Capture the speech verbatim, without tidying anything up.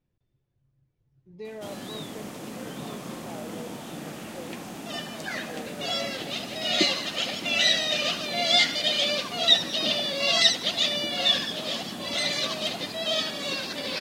There are